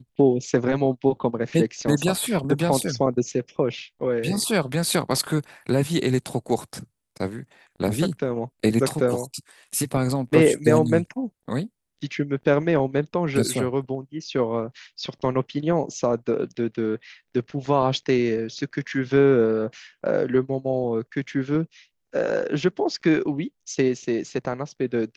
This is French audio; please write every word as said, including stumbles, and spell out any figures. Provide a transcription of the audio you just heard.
beau, c'est vraiment beau comme Mais, réflexion, mais bien ça, sûr, mais de bien prendre sûr. soin de ses proches. Bien Ouais, sûr, bien sûr, parce que la vie, elle est trop courte. T'as vu? La vie, exactement, elle est trop exactement. courte. Si par exemple, toi, Mais, tu mais en gagnes... même temps, Oui, si tu me permets, en même temps, je, bien je sûr. rebondis sur, euh, sur ton opinion, ça, de, de, de, de pouvoir acheter euh, ce que tu veux, euh, euh, le moment euh, que tu veux. Euh, je pense que oui, c'est, c'est, c'est un aspect de,